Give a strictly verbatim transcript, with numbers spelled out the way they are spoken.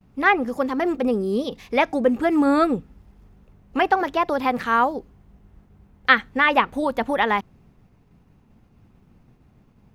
นั่นคือคนทำให้มึงเป็นอย่างนี้และกูเป็นเพื่อนมึงไม่ต้องมาแก้ตัวแทนเขาอ่ะน่าอยากพูดจะพูดอะไร